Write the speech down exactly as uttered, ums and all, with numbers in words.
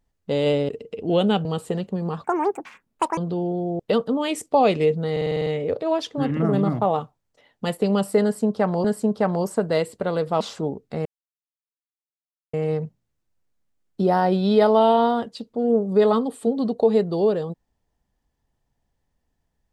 É, o Ana, uma cena que me marcou muito foi quando. Eu, não é spoiler, né? Eu, eu acho que não é Não, problema não. falar. Mas tem uma cena assim que a moça, assim, que a moça desce para levar o Chu. É, e aí ela, tipo, vê lá no fundo do corredor,